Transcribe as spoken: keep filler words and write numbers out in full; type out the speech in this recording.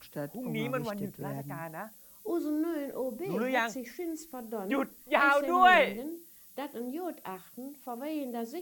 Stadt พรุ่งนี้มันวันหยุด umgerichtet ราชการ werden. นะ Unser neuer O Bรู้หรือยัง hat sich schins verdammt, หยุดยาว als er ด้วย meinen, dass ein Gutachten von wegen der